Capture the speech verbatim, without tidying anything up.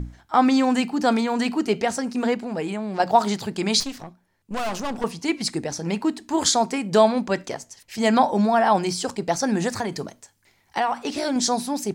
Un million d'écoutes, un million d'écoutes et personne qui me répond. Bah, on va croire que j'ai truqué mes chiffres. Hein. Bon alors je vais en profiter, puisque personne m'écoute, pour chanter dans mon podcast. Finalement, au moins là, on est sûr que personne me jettera des tomates. Alors, écrire une chanson, c'est